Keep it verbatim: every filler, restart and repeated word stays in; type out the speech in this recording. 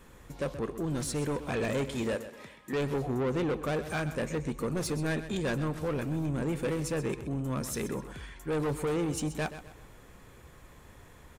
por uno a cero a La Equidad. Luego jugó de local ante Atlético Nacional y ganó por la mínima diferencia de uno a cero. Luego fue de visita